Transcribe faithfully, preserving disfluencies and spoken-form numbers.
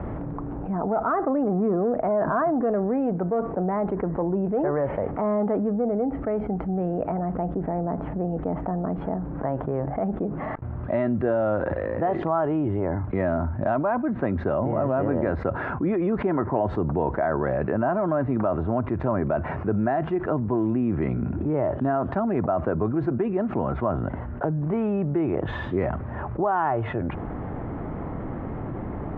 Yeah, well, I believe in you, and I'm going to read the book, The Magic of Believing. Terrific. And uh, you've been an inspiration to me, and I thank you very much for being a guest on my show. Thank you. Thank you. And uh, that's a lot easier. Yeah, I, I would think so. Yes, I, I would guess so. You, you came across a book I read, and I don't know anything about this. I want you to tell me about it. The Magic of Believing. Yes. Now, tell me about that book. It was a big influence, wasn't it? Uh, the biggest. Yeah. Why should...